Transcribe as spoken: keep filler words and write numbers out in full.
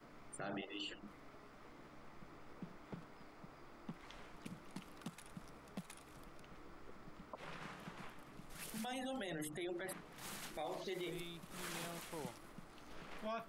Examination. Mais ou menos, tem um principal que ele... What?